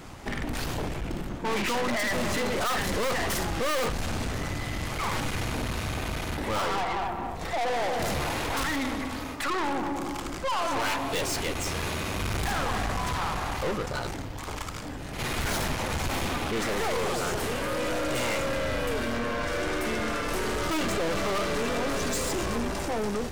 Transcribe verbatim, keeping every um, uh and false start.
We're going to continue up. Oh, oh. Where are you? Three, two, one. Flat biscuits. Overtime. Here's how we go overtime. Please don't hurt me. I'll just sit in the corner.